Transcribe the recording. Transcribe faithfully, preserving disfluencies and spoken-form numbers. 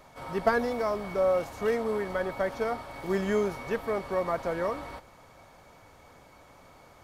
Depending on the string we will manufacture, we'll use different raw material.